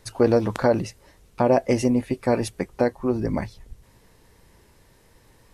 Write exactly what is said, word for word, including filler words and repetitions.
escuelas locales para escenificar espectáculos de magia.